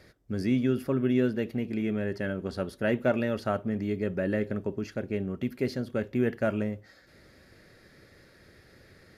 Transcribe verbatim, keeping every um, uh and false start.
मज़ीद useful videos देखने के लिए मेरे चैनल को सब्सक्राइब कर लें और साथ में दिए गए बेल आइकन को पुश करके नोटिफिकेशंस को एक्टिवेट कर लें।